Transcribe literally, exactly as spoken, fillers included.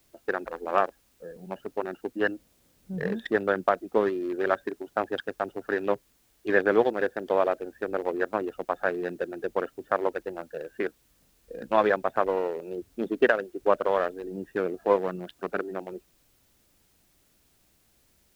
quieran trasladar. Eh, uno se pone en su piel, uh-huh. eh, siendo empático y de las circunstancias que están sufriendo, y desde luego merecen toda la atención del gobierno, y eso pasa evidentemente por escuchar lo que tengan que decir. Eh, no habían pasado ni, ni siquiera veinticuatro horas del inicio del fuego en nuestro término municipal.